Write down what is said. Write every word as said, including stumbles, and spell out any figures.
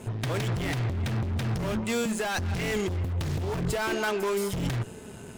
Onike, producer Amy, Ucha Nangongi.